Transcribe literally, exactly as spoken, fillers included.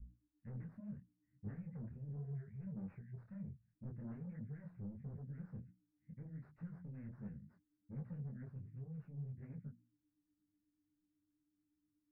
And guess what? Now you can pay them in your head insurance too, with the name and address tool from Progressive. It works just the way it sounds. You tell Progressive how much you want to pay for